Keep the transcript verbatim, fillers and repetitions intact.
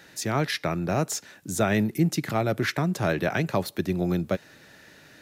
Sozialstandards seien integraler Bestandteil der Einkaufsbedingungen bei